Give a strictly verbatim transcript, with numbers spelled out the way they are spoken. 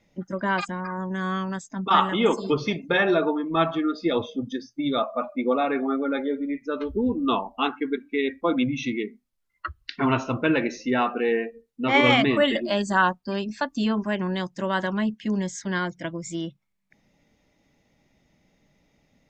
dentro casa, una, una Ma stampella io così. così bella come immagino sia o suggestiva, particolare come quella che hai utilizzato tu, no, anche perché poi mi dici che è una stampella che si apre Eh, naturalmente. quel- quindi- esatto, infatti io poi non ne ho trovata mai più nessun'altra così.